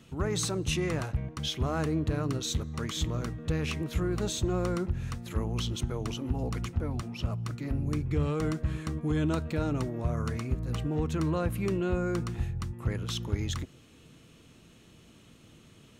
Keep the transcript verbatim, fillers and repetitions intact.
Raise some cheer, sliding down the slippery slope, dashing through the snow. Thrills and spills and mortgage bills, up again we go. We're not gonna worry, there's more to life, you know. Credit squeeze.